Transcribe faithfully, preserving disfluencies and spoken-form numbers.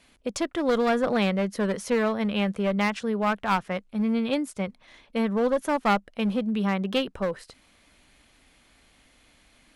It tipped a little as it landed so that Cyril and Anthea naturally walked off it, and in an instant it had rolled itself up and hidden behind a gate post.